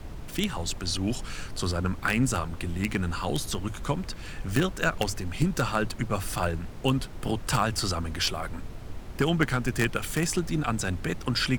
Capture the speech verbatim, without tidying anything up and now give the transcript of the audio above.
Viehhausbesuch zu seinem einsam gelegenen Haus zurückkommt, wird er aus dem Hinterhalt überfallen und brutal zusammengeschlagen. Der unbekannte Täter fesselt ihn an sein Bett und schlägt